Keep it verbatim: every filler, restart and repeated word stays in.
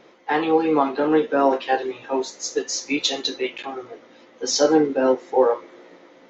Annually, Montgomery Bell Academy hosts its speech and debate tournament, the Southern Bell Forum.